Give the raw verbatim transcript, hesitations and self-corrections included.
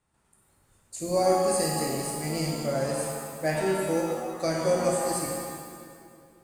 Throughout the centuries, many empires battled for control of the city.